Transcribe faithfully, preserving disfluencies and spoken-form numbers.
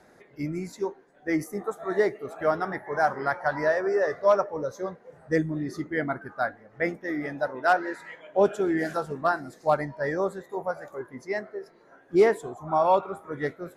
inicio de distintos proyectos que van a mejorar la calidad de vida de toda la población del municipio de Marquetalia. veinte viviendas rurales, ocho viviendas urbanas, cuarenta y dos estufas de coeficientes, y eso sumado a otros proyectos